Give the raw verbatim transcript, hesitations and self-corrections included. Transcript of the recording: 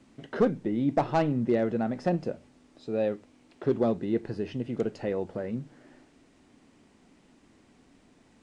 could be behind the aerodynamic centre. So there could well be a position, if you've got a tailplane,